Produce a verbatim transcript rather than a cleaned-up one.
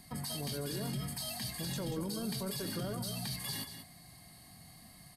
como debería. Mucho volumen, fuerte y claro.